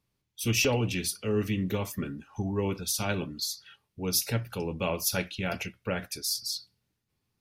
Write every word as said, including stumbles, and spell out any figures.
Sociologist Erving Goffman, who wrote Asylums, was skeptical about psychiatric practices.